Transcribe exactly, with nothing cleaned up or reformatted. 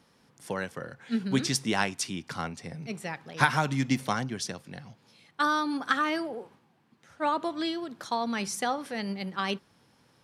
forever, mm-hmm. which is the I T content. Exactly. How, how do you define yourself now? Um, I probably would call myself an, an I T